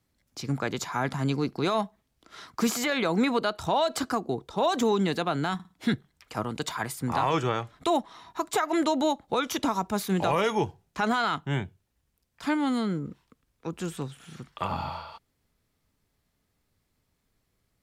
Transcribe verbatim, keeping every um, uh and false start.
지금까지 잘 다니고 있고요. 그 시절 영미보다 더 착하고 더 좋은 여자 만나 흠, 결혼도 잘했습니다. 아우 좋아요. 또 학자금도 뭐 얼추 다 갚았습니다. 아이고. 단 하나. 응. 탈모는 어쩔 수 없어. 아.